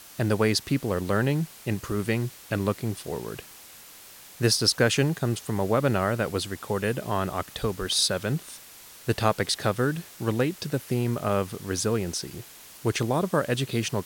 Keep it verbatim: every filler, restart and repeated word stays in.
and the ways people are learning, improving, and looking forward. This discussion comes from a webinar that was recorded on October seventh. The topics covered relate to the theme of resiliency, which a lot of our educational